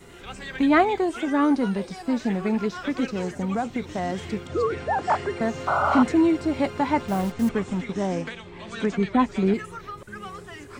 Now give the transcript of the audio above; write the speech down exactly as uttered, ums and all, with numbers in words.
The anger surrounding the decision of English cricketers and rugby players to continue to hit the headlines in Britain today. British athletes